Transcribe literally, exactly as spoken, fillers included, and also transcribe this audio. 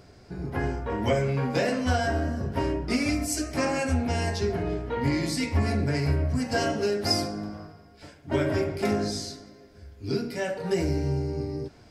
When then love, it's a kind of magic music we make with our lips. When we kiss, look at me.